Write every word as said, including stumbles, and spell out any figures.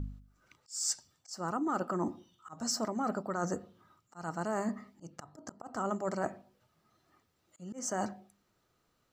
ஸ்வரமாக இருக்கணும், அபஸ்வரமாக இருக்கக்கூடாது. வர வர நீ தப்பு தப்பாக தாளம் போடுற. இல்லை சார்.